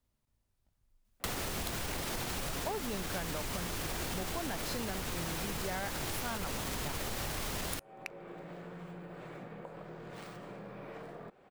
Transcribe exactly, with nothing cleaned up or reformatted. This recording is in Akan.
Odi nkandokon moko na chinam enyi biara asana wada.